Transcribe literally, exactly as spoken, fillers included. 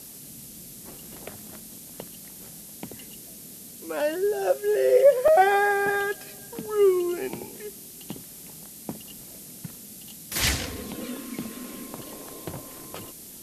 My lovely hat ruined.